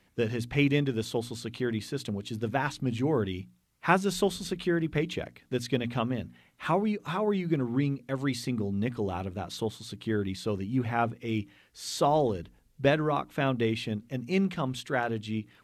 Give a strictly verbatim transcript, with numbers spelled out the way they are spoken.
that has paid into the Social Security system, which is the vast majority, has a Social Security paycheck that's going to come in. How are you, how are you going to wring every single nickel out of that Social Security so that you have a solid bedrock foundation, an income strategy